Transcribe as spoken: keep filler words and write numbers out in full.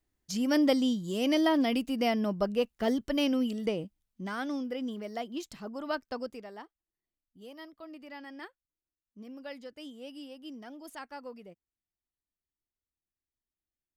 ಜೀವನ್ದಲ್ಲಿ ಏನೆಲ್ಲ ನಡೀತಿದೆ ಅನ್ನೋ ಬಗ್ಗೆ ಕಲ್ಪನೆನೂ ಇಲ್ದೇ ನಾನೂಂದ್ರೆ ನೀವೆಲ್ಲ ಇಷ್ಟ್ ಹಗುರವಾಗ್ ತಗೋತೀರಲ! ಏನನ್ಕೊಂಡಿದೀರ ನನ್ನ?! ನಿಮ್ಗಳ್ ಜೊತೆ ಏಗಿ ಏಗಿ ನಂಗೂ ಸಾಕಾಗೋಗಿದೆ.